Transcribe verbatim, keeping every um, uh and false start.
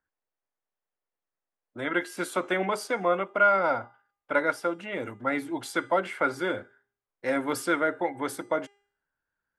Lembra que você só tem uma semana para para gastar o dinheiro, mas o que você pode fazer é você vai, com- você pode